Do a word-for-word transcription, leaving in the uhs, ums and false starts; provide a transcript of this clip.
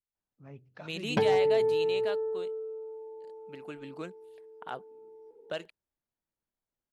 भाई काफी मिल ही डीप। जाएगा जीने का कोई। बिल्कुल बिल्कुल। आप पर